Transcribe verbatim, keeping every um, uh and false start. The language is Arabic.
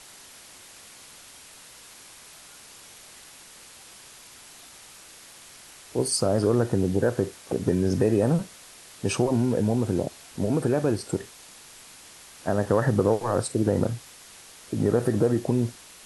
بص، عايز اقول لك ان الجرافيك بالنسبه لي انا مش هو المهم المهم في اللعبه. المهم في اللعبه الستوري. انا كواحد بدور على ستوري دايما، الجرافيك ده بيكون